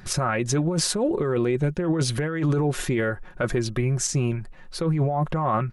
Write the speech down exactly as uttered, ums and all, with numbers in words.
Besides, it was so early that there was very little fear of his being seen, so he walked on,